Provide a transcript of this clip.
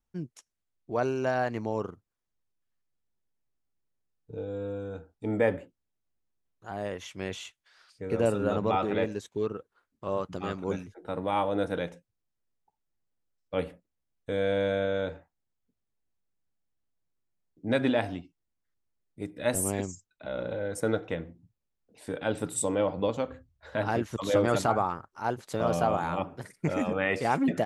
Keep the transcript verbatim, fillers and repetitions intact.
ولا نيمار؟ آه، امبابي. عاش، ماشي. كده كده وصلنا انا أربعة برضو ايه تلاتة السكور؟ اه أربعة تمام، قول تلاتة لي. أنت أربعة وأنا تلاتة. طيب. آه، النادي الأهلي تمام. اتأسس آه، سنة كام؟ في ألف وتسعمية وحداشر ألف وتسعمية وسبعة. ألف وتسعمية وسبعة، ألف وتسعمية وسبعة يا عم. آه آه يا ماشي. عم انت